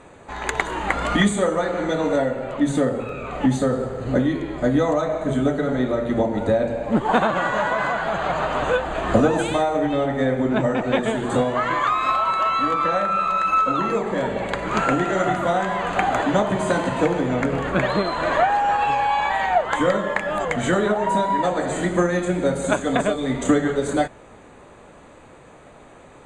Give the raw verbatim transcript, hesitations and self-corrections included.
You sir, right in the middle there. You sir, you sir. Are you are you all right? Because you're looking at me like you want me dead. A little smile every now and again wouldn't hurt the issue at all. You okay? Are we okay? Are we gonna be fine? You're not being sent to kill me, are you? Sure? You sure you haven't sent? You're not like a sleeper agent that's just gonna suddenly trigger this next.